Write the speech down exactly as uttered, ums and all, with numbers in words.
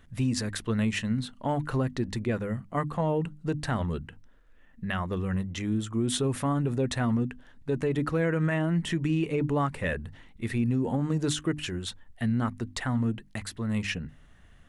These explanations, all collected together, are called the Talmud. Now the learned Jews grew so fond of their Talmud that they declared a man to be a blockhead if he knew only the Scriptures and not the Talmud explanation.